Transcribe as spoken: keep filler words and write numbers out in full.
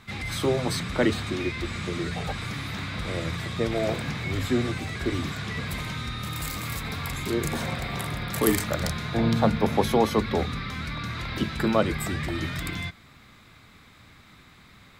服装もしっかりしているということで、えー、とても二重にびっくりです。これですかね、ちゃんと保証書とピックまでついているという。